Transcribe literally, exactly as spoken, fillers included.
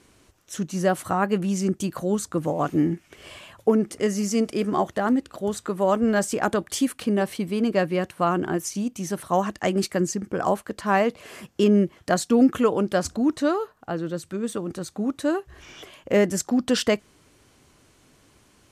zu dieser Frage, wie sind die groß geworden? Und äh, sie sind eben auch damit groß geworden, dass die Adoptivkinder viel weniger wert waren als sie. Diese Frau hat eigentlich ganz simpel aufgeteilt in das Dunkle und das Gute, also das Böse und das Gute. Äh, das Gute steckt